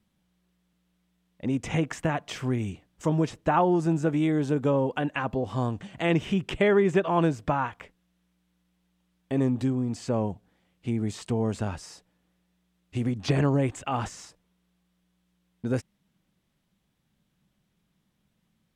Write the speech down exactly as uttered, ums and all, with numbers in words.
And he takes that tree from which thousands of years ago an apple hung, and he carries it on his back. And in doing so, he restores us. He regenerates us.